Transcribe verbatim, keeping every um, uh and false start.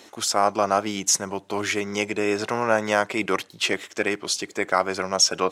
kus sádla navíc, nebo to, že někde je zrovna nějaký dortíček, který prostě k té kávě zrovna sedl,